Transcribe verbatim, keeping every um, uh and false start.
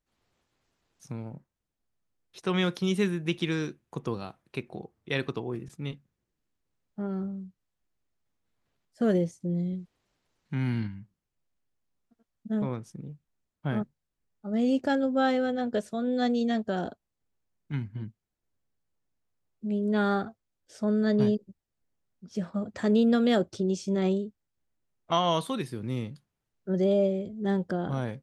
その、人目を気にせずできることが結構やること多いですね。ああ、そうですね。うん。なんか、そうですね。はあい。アメリカの場合はなんかそんなになんかうんうん。みんなそんなはい。に自分他人の目を気にしないああ、そうですよね。ので、なんかはい。